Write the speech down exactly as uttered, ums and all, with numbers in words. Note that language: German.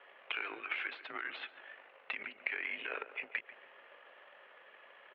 Drill Festivals, die Michaela in